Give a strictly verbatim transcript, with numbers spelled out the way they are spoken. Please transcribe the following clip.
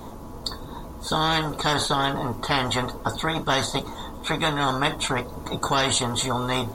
Sine, cosine, and tangent are three basic trigonometric equations you'll need